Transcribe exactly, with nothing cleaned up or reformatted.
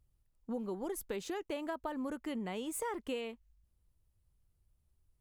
உங்க ஊர் ஸ்பெஷல் தேங்காய் பால் முறுக்கு நைஸா இருக்கே.